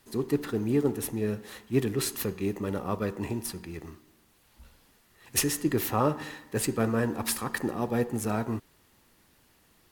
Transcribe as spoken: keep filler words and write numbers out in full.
So deprimierend, dass mir jede Lust vergeht, meine Arbeiten hinzugeben. Es ist die Gefahr, dass Sie bei meinen abstrakten Arbeiten sagen,